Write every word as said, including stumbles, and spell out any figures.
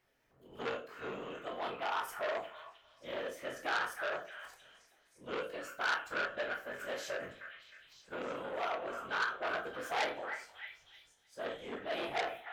Look who the one gospel is his gospel. Luke is thought to have been a physician who uh, was not one of the disciples. So you may have